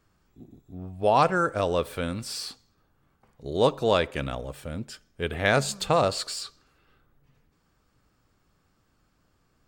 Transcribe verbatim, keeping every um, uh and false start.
Water elephants look like an elephant. It has tusks.